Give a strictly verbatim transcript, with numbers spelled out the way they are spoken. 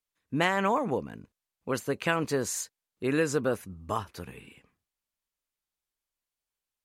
man or woman, was the Countess Elizabeth Bathory.